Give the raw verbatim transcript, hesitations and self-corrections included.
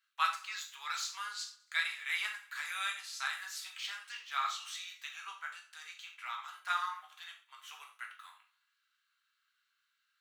پتہٕ کِس دورس منٛز کَرِ رین خیٲلۍ ساینس فکشن تہٕ جاسوٗسی دٔلیٖلو پٮ۪ٹھٕ تٲریٖخی ڈراماہن تام مختلف منصوٗبن پٮ۪ٹھ کٲم.